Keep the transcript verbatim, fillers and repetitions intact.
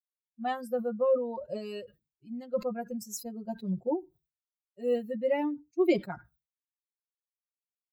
mając do wyboru innego pobratymcę swojego gatunku, wybierają człowieka.